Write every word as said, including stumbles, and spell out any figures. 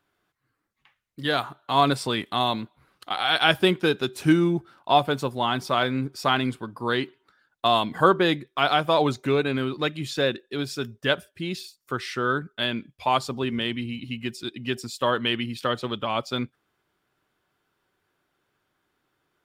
Yeah, honestly, um, I, I think that the two offensive line sign, signings were great. Um, Herbig, I, I thought was good, and it was like you said, it was a depth piece for sure, and possibly maybe he, he gets gets a start. Maybe he starts over Dotson.